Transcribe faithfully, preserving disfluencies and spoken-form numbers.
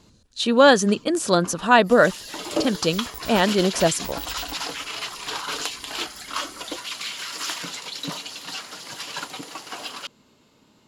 She was, in the insolence of high birth, tempting and inaccessible.